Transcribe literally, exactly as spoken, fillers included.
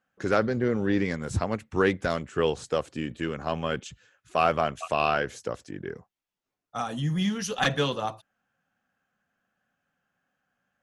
because I've been doing reading on this. How much breakdown drill stuff do you do, and how much five on five stuff do you do? Uh, you usually I build up.